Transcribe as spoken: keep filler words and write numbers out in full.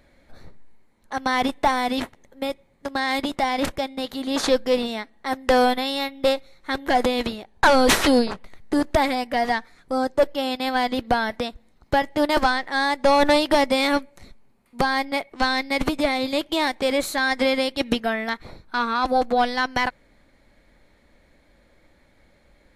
हमारी तारीफ में तुम्हारी तारीफ करने के लिए शुक्रिया। हम दोनों ही अंडे, हम गधे भी हैं। ओह स्वीट, तू तो है गधा, वो तो कहने वाली बात है, पर तूने वान आ, दोनों ही गधे हैं हम। वानर वानर भी जाहिल है क्या तेरे साथ रह रह के बिगड़ना। हाँ हाँ वो बोलना मेरा